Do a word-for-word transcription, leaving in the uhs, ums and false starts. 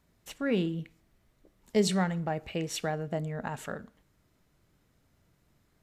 Three is running by pace rather than your effort.